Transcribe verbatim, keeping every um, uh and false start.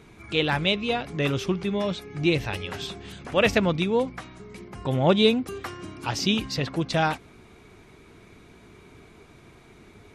que la media de los últimos diez años. Por este motivo, como oyen, así se escucha